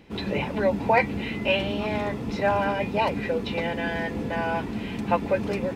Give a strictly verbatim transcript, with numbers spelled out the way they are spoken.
Do that real quick, and uh, yeah, I filled you in on uh, how quickly we're